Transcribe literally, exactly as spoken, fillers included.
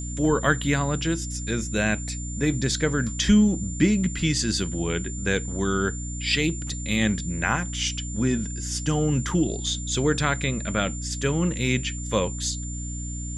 for archaeologists is that they've discovered two big pieces of wood that were shaped and notched with stone tools. So we're talking about Stone Age folks